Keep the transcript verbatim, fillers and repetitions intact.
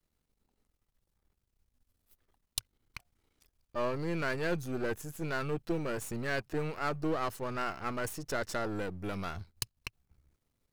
Mina nye du le titina no tome si miate ŋu ado afɔ na ame si tsatsa le blema.